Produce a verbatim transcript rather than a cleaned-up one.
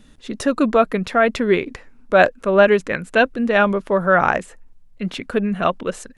She took a book and tried to read, but the letters danced up and down before her eyes, and she couldn't help listening.